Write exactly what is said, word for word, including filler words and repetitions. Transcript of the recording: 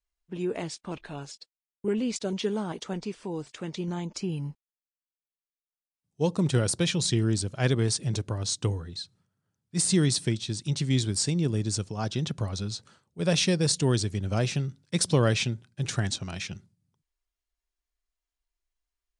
W S Podcast. Released on July twenty-fourth, twenty nineteen. Welcome to our special series of A W S Enterprise Stories. This series features interviews with senior leaders of large enterprises where they share their stories of innovation, exploration, and transformation.